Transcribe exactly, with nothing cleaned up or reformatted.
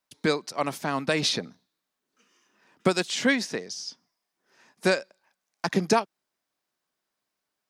built on a foundation. But the truth is that a conductor